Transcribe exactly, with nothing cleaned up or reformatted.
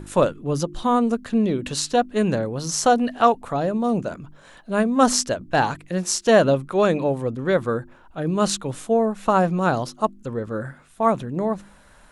foot was upon the canoe to step in there was a sudden outcry among them, and I must step back, and instead of going over the river, I must go four or five miles up the river, farther north.